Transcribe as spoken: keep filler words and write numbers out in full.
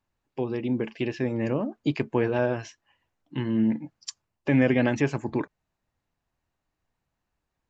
poder invertir ese dinero y que puedas mm, tener ganancias a futuro.